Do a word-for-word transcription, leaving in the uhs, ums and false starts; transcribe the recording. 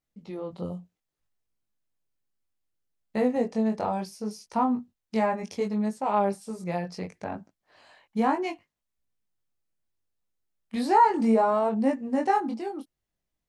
diyordu. Evet, evet, arsız. Tam yani kelimesi arsız gerçekten. Yani güzeldi ya. Ne, neden biliyor musun?